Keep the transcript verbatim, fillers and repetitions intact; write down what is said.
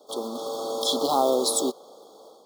좀 기대할 수 있